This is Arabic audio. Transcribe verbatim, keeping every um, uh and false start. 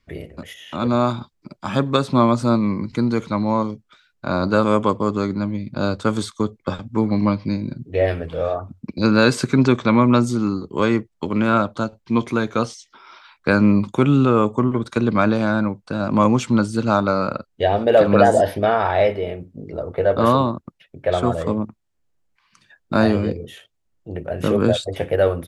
يعني مش. انا احب اسمع مثلا كندريك لامار. آه، ده رابر برضه اجنبي. آه، ترافيس سكوت بحبهم هما الاتنين يعني. جامد اه. ده لسه كندريك لامار منزل قريب اغنيه بتاعت نوت لايك اس. كان كل كله بيتكلم عليها يعني وبتاع، ما مش منزلها على. يا عم لو كان كده ابقى منزل. اسمعها عادي يعني، لو كده ابقى اشوف اه. الكلام على شوفها ايه. بقى. ايوه عادي يا ايوه. باشا، نبقى طب نشوفها يا ايش. باشا كده